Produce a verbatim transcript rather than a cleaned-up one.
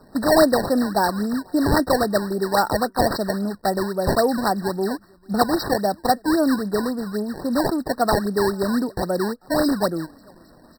ವಿಜಯದಶಮಿಗಾಗಿ ಹಿಮಾಚಲದಲ್ಲಿರುವ ಅವಕಾಶವನ್ನು ಪಡೆಯುವ ಸೌಭಾಗ್ಯವು ಭವಿಷ್ಯದ ಪ್ರತಿಯೊಂದು ಗೆಲುವಿಗೂ ಶುಭಸೂಚಕವಾಗಿದೆ ಎಂದು ಅವರು ಹೇಳಿದರು.